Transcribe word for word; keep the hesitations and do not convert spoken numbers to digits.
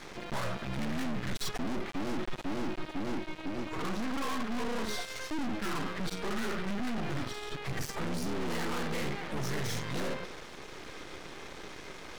Эксклюзивная модель уже ждет.